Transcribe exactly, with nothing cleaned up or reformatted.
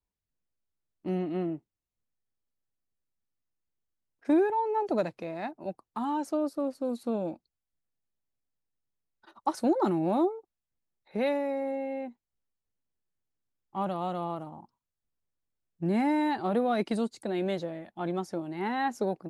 うんうん。空論なんとかだっけ？おああ、そうそうそうそう。あ、そうなの？へえ。あらあらあら。ねえ、あれはエキゾチックなイメージありますよね、すごく